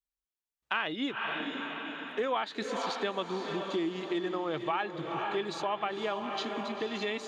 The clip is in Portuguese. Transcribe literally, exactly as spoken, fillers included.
Aí, eu acho que esse sistema do, do Q I ele não é válido porque ele só avalia um tipo de inteligência.